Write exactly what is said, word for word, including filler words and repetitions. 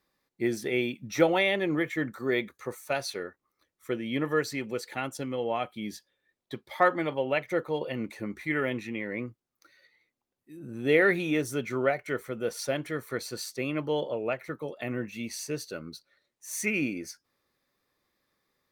is a Joanne and Richard Grigg professor for the University of Wisconsin-Milwaukee's Department of Electrical and Computer Engineering. There he is the director for the Center for Sustainable Electrical Energy Systems, C E E S.